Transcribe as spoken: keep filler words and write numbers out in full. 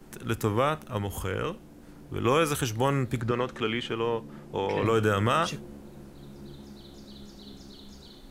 לטובת המוכר, ולא איזה חשבון פקדונות כללי שלו, או כן. לא יודע מה. ש...